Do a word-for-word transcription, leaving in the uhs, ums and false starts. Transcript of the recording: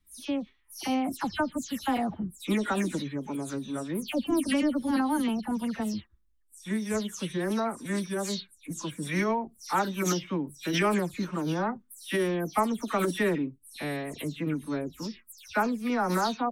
και ε, αυτά που τους παρέχουν. Είναι καλύτερη η απολαύση δηλαδή. Εκείνη την περίοδο που ήμουν εγώ, ναι, ήταν πολύ καλή. δύο χιλιάδες είκοσι ένα δύο χιλιάδες είκοσι δύο, Άρης Λεμεσού. Τελειώνει αυτή η χρονιά και πάμε στο καλοκαίρι ε, εκείνου του έτους. Κάνεις μία ανάσα